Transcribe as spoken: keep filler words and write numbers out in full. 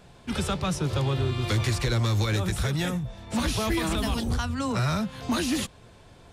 Que ça passe ta voix de... de... Ben, qu'est-ce qu'elle a ma voix, elle non, était très bien. Moi je suis un... ta voix de Travelo. Hein? Moi je